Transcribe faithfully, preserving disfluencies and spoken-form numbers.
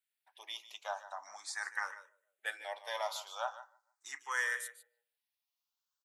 turísticas, está muy cerca del norte de la ciudad y pues